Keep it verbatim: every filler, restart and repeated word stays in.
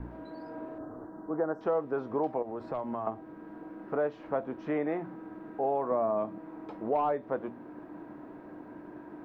We're going to serve this grouper with some uh, fresh fettuccine or uh, white fettuccine.